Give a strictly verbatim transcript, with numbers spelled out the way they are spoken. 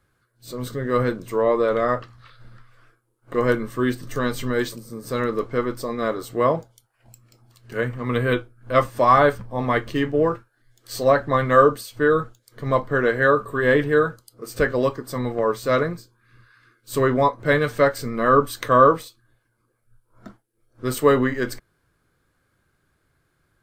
So I'm just going to go ahead and draw that out. Go ahead and freeze the transformations and center the pivots on that as well. Okay, I'm going to hit F five on my keyboard, select my NURB sphere, come up here to Hair, Create here. Let's take a look at some of our settings. So we want Paint Effects and NURBS Curves. This way we it's